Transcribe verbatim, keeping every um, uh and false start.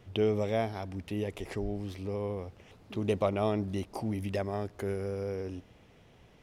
devrait aboutir à quelque chose, là, tout dépendant des coûts, évidemment, que